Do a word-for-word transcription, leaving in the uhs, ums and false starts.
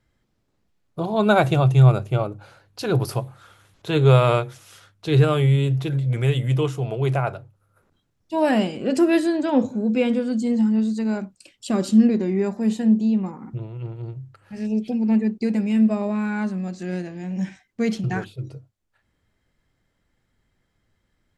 哦，那还挺好，挺好的，挺好的，这个不错。这个这个相当于这里里面的鱼都是我们喂大的。对，特别是这种湖边，就是经常就是这个小情侣的约会圣地嘛，嗯嗯嗯，他就是动不动就丢点面包啊什么之类的，真的味挺是的，大。是的。